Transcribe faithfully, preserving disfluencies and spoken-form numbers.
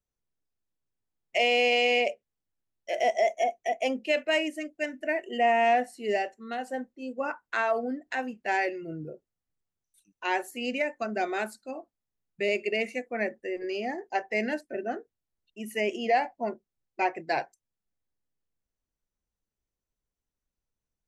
Eh, eh, eh, eh, eh, ¿En qué país se encuentra la ciudad más antigua aún habitada del mundo? A, Siria con Damasco, B, Grecia con Atenea, Atenas, perdón, y C, Irak con Bagdad.